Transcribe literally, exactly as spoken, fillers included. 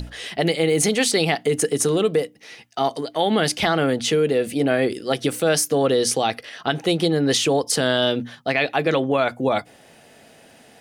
And and it's interesting how it's it's a little bit uh, almost counterintuitive, you know, like your first thought is like, I'm thinking in the short term, like I, I got to work, work.